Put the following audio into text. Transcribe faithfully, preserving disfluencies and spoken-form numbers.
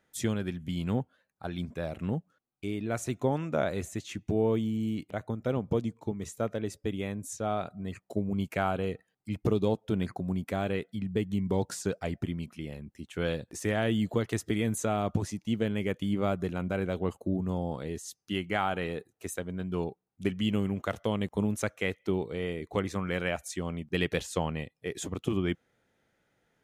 del vino all'interno. E la seconda è se ci puoi raccontare un po' di com'è stata l'esperienza nel comunicare il prodotto, nel comunicare il bag-in-box ai primi clienti, cioè se hai qualche esperienza positiva e negativa dell'andare da qualcuno e spiegare che stai vendendo del vino in un cartone con un sacchetto e quali sono le reazioni delle persone e soprattutto dei